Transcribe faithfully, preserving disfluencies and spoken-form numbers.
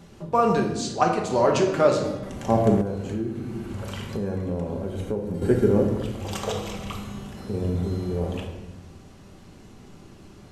Abundance, like its larger cousin. Popping that Jew, and uh, I just felt him pick it up, and he uh,